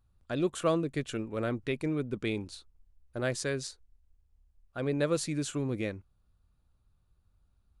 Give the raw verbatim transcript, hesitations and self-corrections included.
I looks round the kitchen when I'm taken with the pains, and I says, I may never see this room again.